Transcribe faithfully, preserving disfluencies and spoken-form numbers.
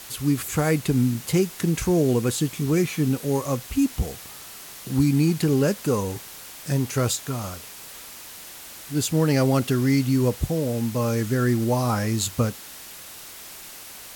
we've tried to take control of a situation or of people, we need to let go and trust God. This morning I want to read you a poem by a very wise but